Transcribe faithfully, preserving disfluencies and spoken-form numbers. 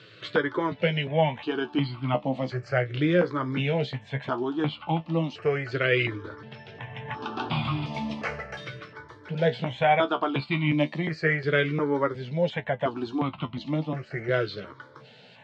Εξωτερικών, Penny Wong χαιρετίζει την απόφαση της Αγγλίας να μειώσει τις εξαγωγές όπλων στο Ισραήλ. Τουλάχιστον σαράντα Παλαιστίνοι νεκροί σε Ισραηλινό βομβαρδισμό σε καταβλισμό εκτοπισμένων στη Γάζα.